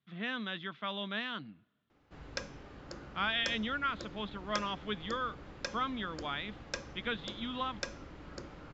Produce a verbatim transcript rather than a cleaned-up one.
him as your fellow man. Uh, and you're not supposed to run off with your from your wife because you love